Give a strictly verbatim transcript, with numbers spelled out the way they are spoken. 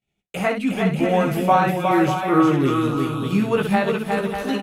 Had you been born five years early, you would have had a complete